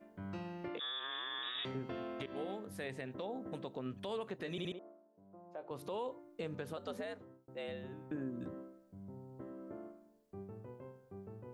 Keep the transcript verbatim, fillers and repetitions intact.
Llegó, se sentó junto con todo lo que tenía, se acostó, empezó a toser. El